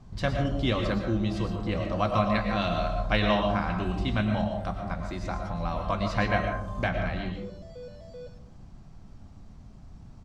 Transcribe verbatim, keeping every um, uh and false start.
แชมพูเกี่ยวแชมพูมีส่วนเกี่ยวแต่ว่าตอนนี้เอ่อไปลองหาดูที่มันเหมาะกับหนังศีรษะของเราตอนนี้ใช้แบบแบบไหนอยู่